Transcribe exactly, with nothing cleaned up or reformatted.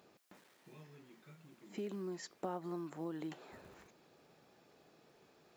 фильмы с павлом волей